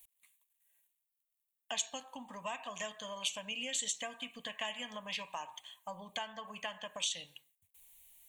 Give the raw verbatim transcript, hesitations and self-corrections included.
Es pot comprovar que el deute de les famílies és deute hipotecari en la major part, al voltant del vuitanta per cent.